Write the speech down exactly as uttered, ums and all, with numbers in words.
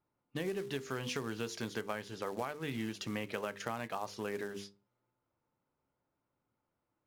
Negative differential resistance devices are widely used to make electronic oscillators.